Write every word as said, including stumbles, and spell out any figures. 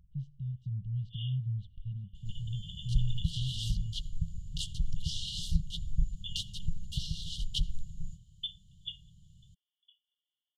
Push back and embrace all those petty people.